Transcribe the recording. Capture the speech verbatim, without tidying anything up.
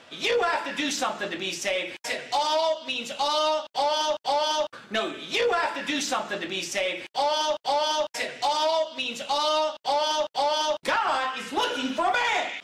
You have to do something to be saved. I said all means all, all, all. No, you have to do something to be saved. All, all. I said all means all, all, all. God is looking for man.